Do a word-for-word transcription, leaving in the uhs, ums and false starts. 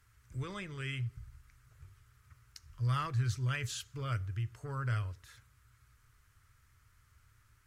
willingly allowed his life's blood to be poured out